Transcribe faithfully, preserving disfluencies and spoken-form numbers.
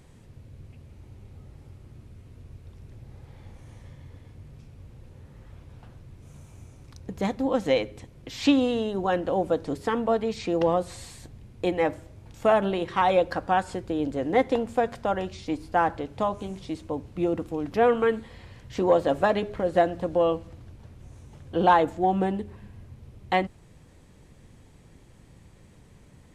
That was it. She went over to somebody. She was in a fairly higher capacity in the knitting factory. She started talking. She spoke beautiful German. She was a very presentable, live woman. And